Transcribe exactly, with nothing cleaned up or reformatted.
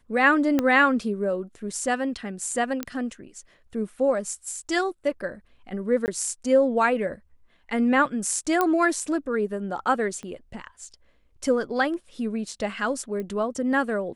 Round and round he rode through seven times seven countries, through forests still thicker, and rivers still wider, and mountains still more slippery than the others he had passed, till at length he reached a house where dwelt another old